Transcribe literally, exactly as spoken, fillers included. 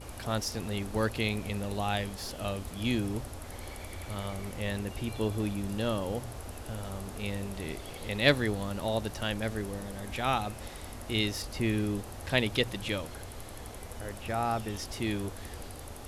constantly working in the lives of you um, and the people who you know, um, and and everyone all the time, everywhere. And our job is to kind of get the joke. Our job is to